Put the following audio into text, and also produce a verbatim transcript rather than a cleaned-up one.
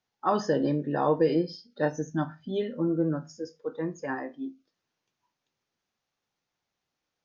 Außerdem glaube ich, dass es noch viel ungenutztes Potenzial gibt.